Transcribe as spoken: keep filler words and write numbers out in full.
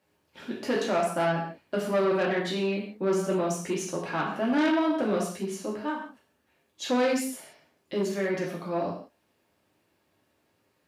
To trust that the flow of energy was the most peaceful path. And I want the most peaceful path. Choice is very difficult.